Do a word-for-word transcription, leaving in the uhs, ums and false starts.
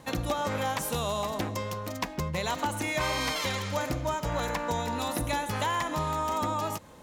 Tu abrazo, de la pasión que cuerpo a cuerpo nos gastamos.